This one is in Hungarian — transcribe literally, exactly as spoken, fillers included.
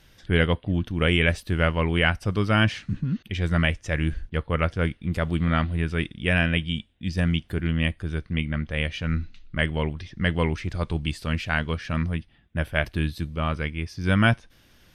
főleg a kultúra élesztővel való játszadozás, uh-huh. és ez nem egyszerű. Gyakorlatilag inkább úgy mondanám, hogy ez a jelenlegi üzemi körülmények között még nem teljesen megvalós, megvalósítható biztonságosan, hogy ne fertőzzük be az egész üzemet.